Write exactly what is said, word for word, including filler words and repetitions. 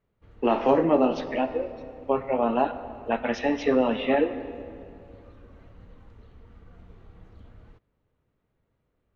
La forma dels cràters pot revelar la presència del gel